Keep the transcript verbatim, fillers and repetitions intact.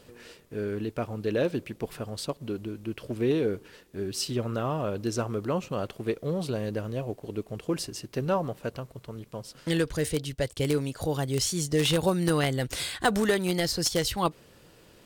euh, les parents d'élèves, et puis pour faire en sorte de, de, de trouver, euh, euh, s'il y en a, euh, des armes blanches. On a trouvé onze l'année dernière au cours de contrôle. C'est, c'est énorme en fait hein, quand on y pense. Le préfet du Pas-de-Calais au micro Radio six de Jérôme Noël. À Boulogne, une association a